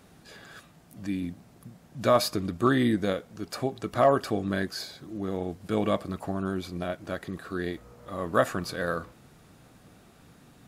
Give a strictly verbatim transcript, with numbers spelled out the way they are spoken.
the dust and debris that the, tool, the power tool makes will build up in the corners, and that, that can create a reference error.